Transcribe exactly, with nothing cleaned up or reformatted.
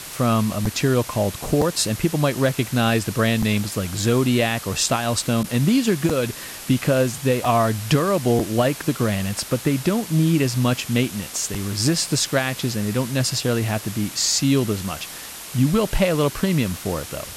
from a material called quartz, and people might recognize the brand names like Zodiac or Stylestone, and these are good because they are durable like the granites, but they don't need as much maintenance. They resist the scratches, and they don't necessarily have to be sealed as much. You will pay a little premium for it, though.